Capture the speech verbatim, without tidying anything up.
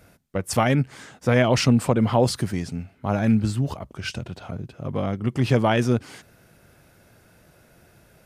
Bei zweien sei er auch schon vor dem Haus gewesen, mal einen Besuch abgestattet halt. Aber glücklicherweise